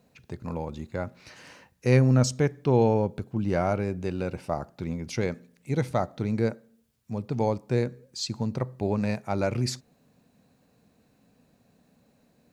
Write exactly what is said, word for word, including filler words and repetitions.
chip tecnologica, è un aspetto peculiare del refactoring, cioè il refactoring molte volte si contrappone alla ris-